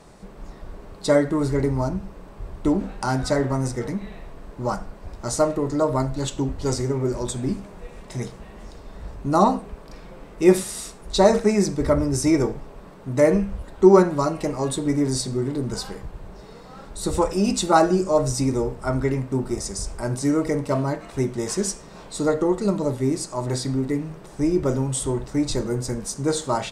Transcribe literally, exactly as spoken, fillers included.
child two is getting one, two, and child one is getting one. A sum total of one plus two plus zero will also be three. Now, if child three is becoming zero, then two and one can also be redistributed in this way. So for each value of zero, I'm getting two cases, and zero can come at three places. So the total number of ways of distributing three balloons to three children in this fashion